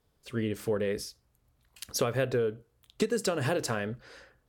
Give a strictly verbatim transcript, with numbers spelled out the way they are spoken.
three to four days. So I've had to get this done ahead of time